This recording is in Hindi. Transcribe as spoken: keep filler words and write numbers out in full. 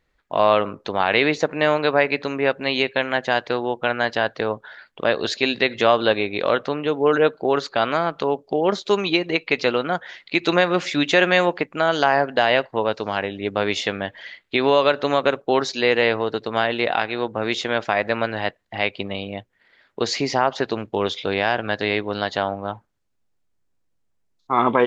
और तुम्हारे भी सपने होंगे भाई कि तुम भी अपने ये करना चाहते हो वो करना चाहते हो। तो भाई उसके लिए तो एक जॉब लगेगी। और तुम जो बोल रहे हो कोर्स का ना, तो कोर्स तुम ये देख के चलो ना कि तुम्हें वो फ्यूचर में वो कितना लाभदायक होगा तुम्हारे लिए भविष्य में। कि वो अगर तुम अगर कोर्स ले रहे हो तो तुम्हारे लिए आगे वो भविष्य में फायदेमंद है, है कि नहीं है। उस हिसाब से तुम कोर्स लो यार, मैं तो यही बोलना चाहूंगा। हाँ भाई,